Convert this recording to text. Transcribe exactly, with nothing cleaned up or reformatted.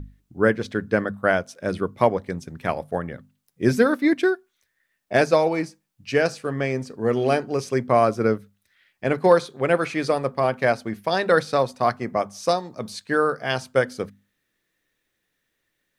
registered Democrats as Republicans in California. Is there a future? As always, Jess remains relentlessly positive. And of course, whenever she's on the podcast, we find ourselves talking about some obscure aspects of